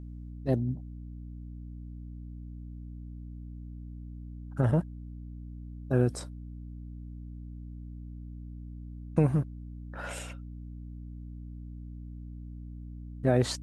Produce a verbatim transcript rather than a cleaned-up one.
dan Hı hı, evet. Hı hı. Ya işte